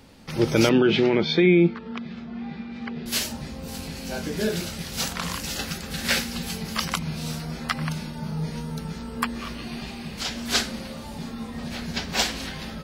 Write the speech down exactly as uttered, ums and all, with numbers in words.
with the numbers you want to see. Happy good.